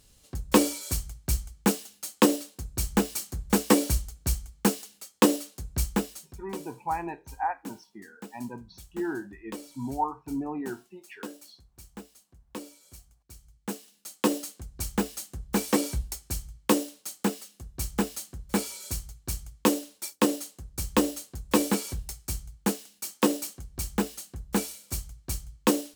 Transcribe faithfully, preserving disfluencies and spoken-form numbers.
Through the planet's atmosphere and obscured its more familiar features.